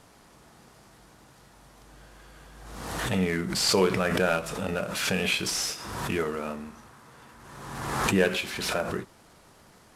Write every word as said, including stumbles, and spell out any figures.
And you sew it like that, and that finishes your um, the edge of your fabric.